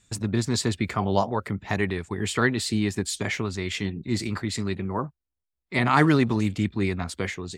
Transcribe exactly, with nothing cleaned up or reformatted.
as the business has become a lot more competitive, what you're starting to see is that specialization is increasingly the norm. And I really believe deeply in that specialization.